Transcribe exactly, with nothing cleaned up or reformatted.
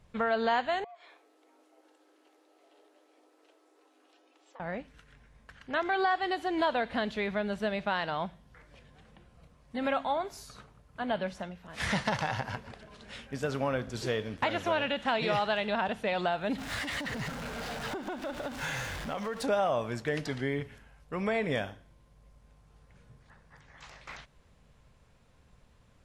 Number eleven. Sorry. Number eleven is another country from the semifinal. Número once, another semifinal. He just wanted to say it in French. I just wanted to tell you yeah. all that I knew how to say eleven. Number twelve is going to be Romania.